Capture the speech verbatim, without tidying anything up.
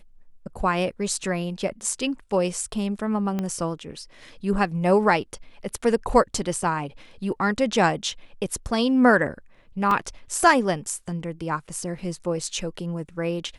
A quiet, restrained, yet distinct voice came from among the soldiers. "You have no right. It's for the court to decide. You aren't a judge. It's plain murder. Not—" "Silence!" thundered the officer, his voice choking with rage.